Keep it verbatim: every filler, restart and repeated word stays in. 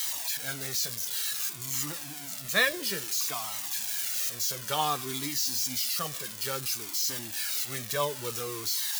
And they said, vengeance, God. And so God releases these trumpet judgments, and we dealt with those